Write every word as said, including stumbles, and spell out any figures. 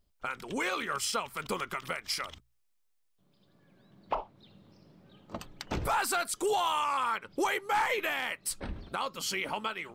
and will yourself into the convention. Peasant Squad! We made it! Now to see how many